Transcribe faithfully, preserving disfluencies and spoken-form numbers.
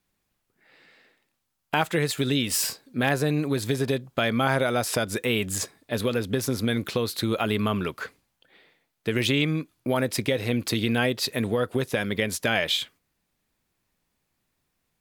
After his release, Mazen was visited by Maher al-Assad's aides, as well as businessmen close to Ali Mamluk. The regime wanted to get him to unite and work with them against Daesh.